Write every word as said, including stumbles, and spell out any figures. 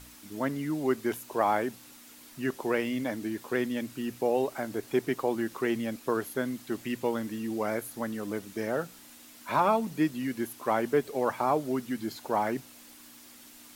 when you would describe Ukraine and the Ukrainian people and the typical Ukrainian person to people in the U S when you lived there, how did you describe it, or how would you describe